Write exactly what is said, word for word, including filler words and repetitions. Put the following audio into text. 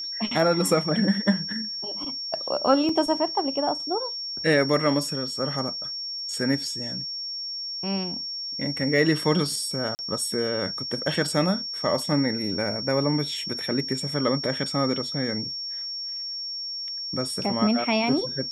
انا اللي سافر. قولي انت سافرت قبل كده اصلا؟ إيه بره مصر الصراحة لا، بس نفسي يعني. امم. يعني كان جاي لي فرص آه، بس آه، كنت في آخر سنة، فأصلا الدولة مش بتخليك تسافر لو أنت آخر سنة دراسيا دي. بس كانت فما منحة يعني؟